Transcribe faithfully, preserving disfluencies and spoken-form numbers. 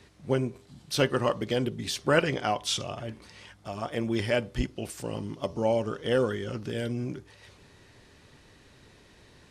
When Sacred Heart began to be spreading outside, uh, and we had people from a broader area, then